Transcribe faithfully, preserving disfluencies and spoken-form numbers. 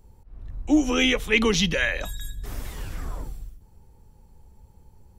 Ouvrir frigogidaire.